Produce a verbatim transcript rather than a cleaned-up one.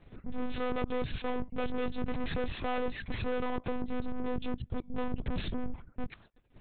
No zelador são das medidas necessárias que serão atendidas mediante pedido do paciente.